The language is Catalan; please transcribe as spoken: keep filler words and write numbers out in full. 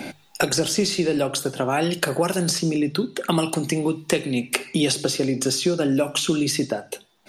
Exercici de llocs de treball que guarden similitud amb el contingut tècnic i especialització del lloc sol·licitat.